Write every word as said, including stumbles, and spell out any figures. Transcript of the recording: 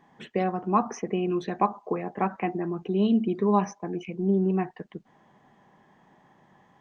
kus peavad makseteenuse pakkujad rakendama kliendi tuvastamisel niinimetatud